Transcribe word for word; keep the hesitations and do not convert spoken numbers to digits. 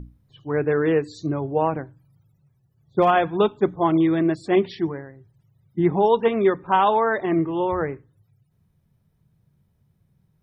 where there is no water. So I have looked upon you in the sanctuary, beholding your power and glory.